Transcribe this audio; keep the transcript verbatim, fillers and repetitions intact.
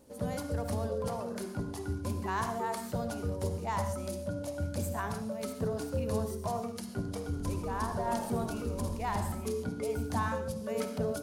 Es nuestro folclor, en cada sonido que hace están nuestros hijos hoy. En cada sonido que hace están nuestros